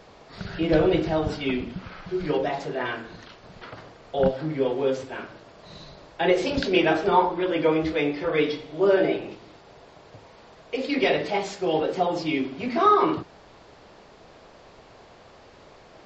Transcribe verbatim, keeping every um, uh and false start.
It only tells you who you're better than or who you're worse than. And it seems to me that's not really going to encourage learning. If you get a test score that tells you you can't